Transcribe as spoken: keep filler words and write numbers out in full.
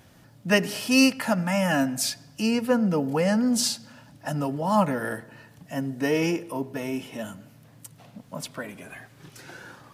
that he commands even the winds and the water, and they obey him. Let's pray together.